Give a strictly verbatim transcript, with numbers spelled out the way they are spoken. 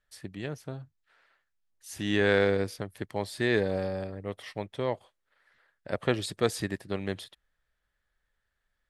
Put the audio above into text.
C'est bien ça. Si euh, ça me fait penser à l'autre chanteur. Après, je sais pas s'il était dans le même studio.